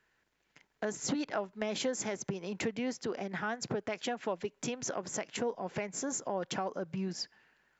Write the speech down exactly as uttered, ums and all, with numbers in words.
A suite of measures has been introduced to enhance protection for victims of sexual offences or child abuse